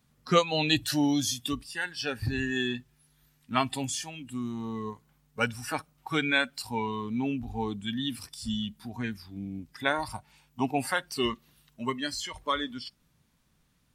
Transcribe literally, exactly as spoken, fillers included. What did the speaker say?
comme on est aux Utopiales, j'avais l'intention de, bah, de vous faire connaître euh, nombre de livres qui pourraient vous plaire. Donc en fait, euh, on va bien sûr parler de